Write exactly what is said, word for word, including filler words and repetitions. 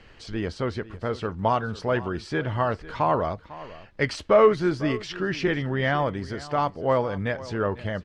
University Associate Professor of Modern Slavery, Siddharth Kara, exposes the excruciating realities that Stop Oil and Net Zero campaigns